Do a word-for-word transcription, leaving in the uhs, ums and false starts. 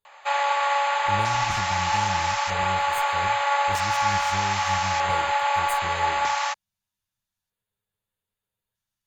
The man with a bandana around his head was lifting a very heavy weight and smiling.